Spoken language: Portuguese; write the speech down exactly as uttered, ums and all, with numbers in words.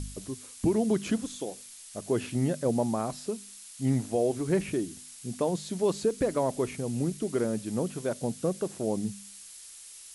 Por um motivo só. A coxinha é uma massa e envolve o recheio. Então, se você pegar uma coxinha muito grande e não tiver com tanta fome